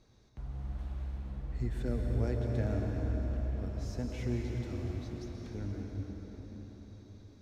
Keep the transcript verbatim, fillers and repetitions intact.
He felt weighed down by the centuries of time since the pyramid.